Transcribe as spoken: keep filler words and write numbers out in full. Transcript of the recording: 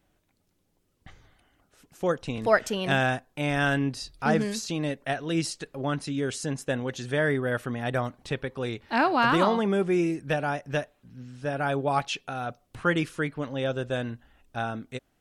fourteen. fourteen. Uh, and mm-hmm. I've seen it at least once a year since then, which is very rare for me. I don't typically. Oh, wow. The only movie that I that that I watch uh, pretty frequently, other than um, it,